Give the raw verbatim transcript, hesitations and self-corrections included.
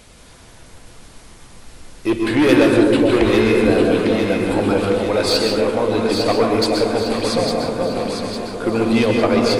Et puis elle avait tout donné, elle avait donné la grand-mère pour la sienne, vraiment des paroles extrêmement puissantes que l'on dit en pareille situation.